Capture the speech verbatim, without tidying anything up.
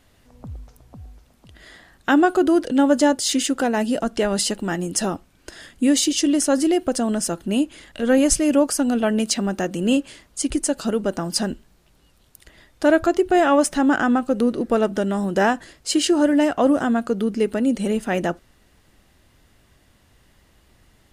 आमाको दूध नवजात शिशुका लागि अत्यावश्यक मानिन्छ। यो शिशुले सजिलै पचाउन सक्ने र यसले रोगसँग लड्ने क्षमता दिने चिकित्सकहरू बताउँछन्। तर कतिपय अवस्थामा आमाको दूध उपलब्ध नहुँदा शिशुहरूलाई अरू आमाको दूधले पनि धेरै फाइदा